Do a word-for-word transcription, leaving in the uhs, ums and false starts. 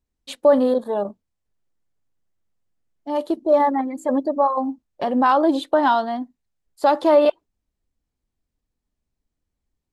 Disponível. É, que pena, ia ser muito bom. Era uma aula de espanhol, né? Só que aí